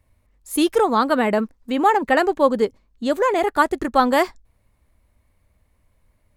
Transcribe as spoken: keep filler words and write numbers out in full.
சீக்கிரம் வாங்க மேடம், விமானம் கிளம்ப போகுது. எவ்ளோ நேரம் காத்துட்டு இருப்பாங்க?